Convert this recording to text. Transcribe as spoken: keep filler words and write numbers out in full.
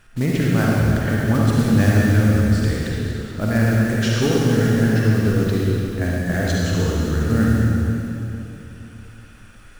Major Latin had once been a man of known estate, a man of extraordinary natural ability and as extraordinary learning.